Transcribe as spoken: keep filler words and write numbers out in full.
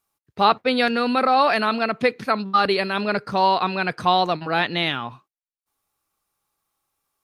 Pop in your numero, and I'm gonna pick somebody, and I'm gonna call. I'm gonna call them right now.